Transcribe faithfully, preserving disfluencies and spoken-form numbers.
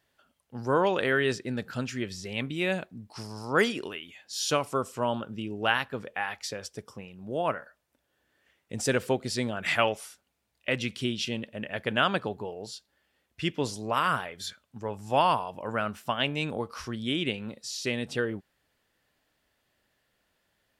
Rural areas in the country of Zambia greatly suffer from the lack of access to clean water. Instead of focusing on health, education, and economical goals, people's lives revolve around finding or creating sanitary